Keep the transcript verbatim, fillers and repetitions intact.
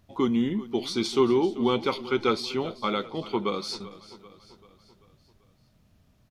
Connu pour ses solos ou interprétations à la contrebasse.